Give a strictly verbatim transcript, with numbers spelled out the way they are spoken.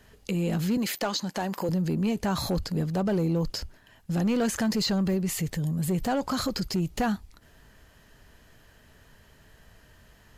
אבי נפטר שנתיים קודם, ואמי הייתה אחות, והיא עבדה בלילות, ואני לא הסכמתי להישאר עם בייביסיטרים, אז היא הייתה לוקחת אותי איתה,